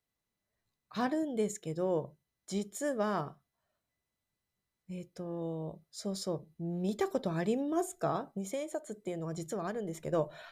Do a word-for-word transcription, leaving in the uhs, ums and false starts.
あるんですけど、実はえっと、そうそう、見たことありますか？にせんえん札っていうのは実はあるんですけど、